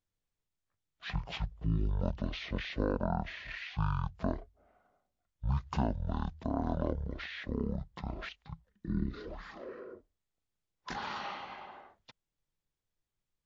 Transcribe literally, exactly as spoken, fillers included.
Siksi puhumme tässä sarjassa siitä, mikä meitä elämässä oikeasti ohjaa.